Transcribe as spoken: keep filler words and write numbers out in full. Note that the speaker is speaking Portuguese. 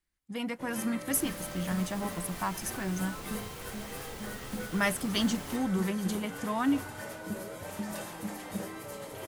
vender coisas muito específicas, que geralmente é roupa, sapato, essas coisas, né? Mas que vende tudo, vende de eletrônico.